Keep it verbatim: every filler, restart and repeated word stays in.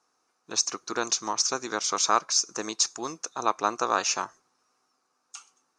L'estructura ens mostra diversos arcs de mig punt a la planta baixa.